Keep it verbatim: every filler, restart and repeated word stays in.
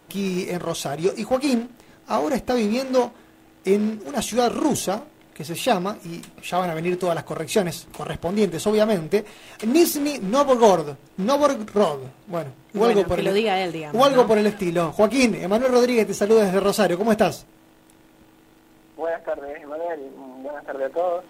aquí en Rosario. Y Joaquín ahora está viviendo en una ciudad rusa que se llama, y ya van a venir todas las correcciones correspondientes, obviamente, Nizhny Novgorod, Novgorod, bueno, o bueno, algo por que el, lo diga él, digamos, o algo ¿no? por el estilo. Joaquín, Emanuel Rodríguez te saluda desde Rosario, ¿cómo estás? Buenas tardes, Emanuel, buenas tardes a todos.